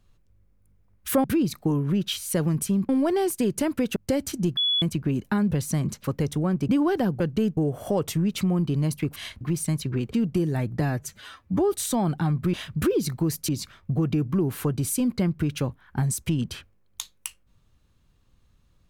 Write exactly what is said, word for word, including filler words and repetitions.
from breeze go reach seventeen. On Wednesday, temperature thirty degrees centigrade and percent for thirty-one degrees. The weather go day go hot reach Monday next week degrees centigrade. Few day like that. Both sun and breeze breeze go still go dey blow for the same temperature and speed.